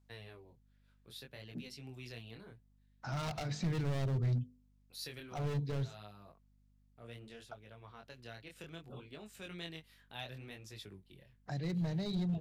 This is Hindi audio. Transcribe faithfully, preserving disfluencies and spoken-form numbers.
है वो। उससे पहले भी ऐसी मूवीज आई है ना। हाँ, सिविल वॉर हो गई, सिविल वॉर, अवेंजर्स अवेंजर्स वगैरह, वहां तक जाके फिर मैं भूल गया हूँ, फिर मैंने आयरन मैन से शुरू किया है। अरे मैंने ये